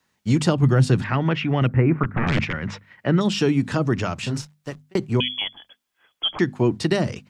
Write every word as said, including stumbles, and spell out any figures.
You tell Progressive how much you want to pay for car insurance, and they'll show you coverage options that fit your, your quote today